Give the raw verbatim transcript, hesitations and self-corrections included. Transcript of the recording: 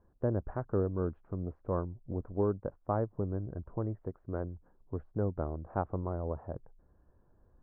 Then a packer emerged from the storm with word that five women and twenty-six men were snowbound half a mile ahead.